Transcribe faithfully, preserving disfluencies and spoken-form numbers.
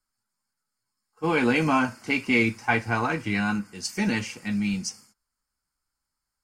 Koelema Teke Taitalagian is Finnish and means